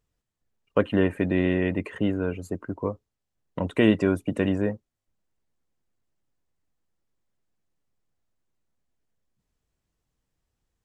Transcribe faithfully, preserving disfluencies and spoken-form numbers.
Je crois qu'il avait fait des, des crises, je sais plus quoi. En tout cas, il était hospitalisé.